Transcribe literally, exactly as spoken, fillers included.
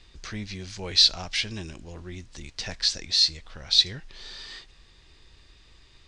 preview voice option, and it will read the text that you see across here.